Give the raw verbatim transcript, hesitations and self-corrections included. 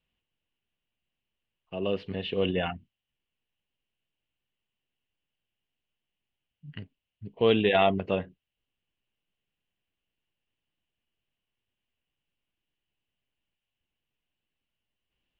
خلاص ماشي، قول لي يا عم. قول لي يا عم طيب.